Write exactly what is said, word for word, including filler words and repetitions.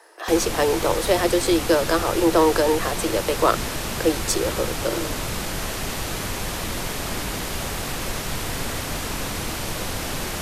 很喜欢运动，所以他就是一个刚好运动跟他自己的背卦可以结合的。